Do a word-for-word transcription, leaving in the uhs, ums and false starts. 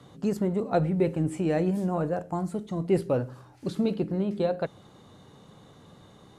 कि इसमें जो अभी वैकेंसी आई है नौ हज़ार पाँच सौ चौंतीस पद, उसमें कितनी क्या